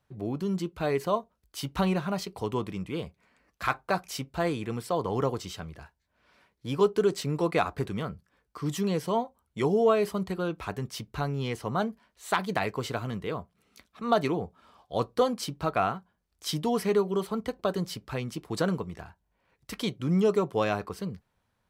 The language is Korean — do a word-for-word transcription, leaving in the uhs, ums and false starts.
모든 지파에서 지팡이를 하나씩 거두어 드린 뒤에 각각 지파의 이름을 써 넣으라고 지시합니다. 이것들을 증거궤 앞에 두면 그 중에서 여호와의 선택을 받은 지팡이에서만 싹이 날 것이라 하는데요. 한마디로 어떤 지파가 지도 세력으로 선택받은 지파인지 보자는 겁니다. 특히 눈여겨보아야 할 것은